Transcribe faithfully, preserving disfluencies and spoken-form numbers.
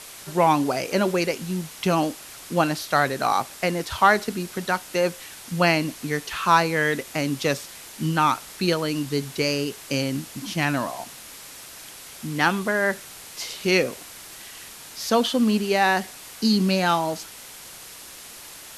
wrong way, in a way that you don't want to start it off. And it's hard to be productive when you're tired and just not feeling the day in general. Number two, social media, emails,